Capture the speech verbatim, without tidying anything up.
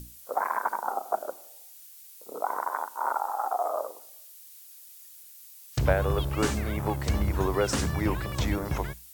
Battle of good and evil, Knievel, arrested wheel, congealing for